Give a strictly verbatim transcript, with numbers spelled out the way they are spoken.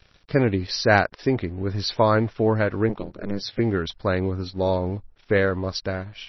Kennedy sat thinking, with his fine forehead wrinkled and his fingers playing with his long, fair mustache.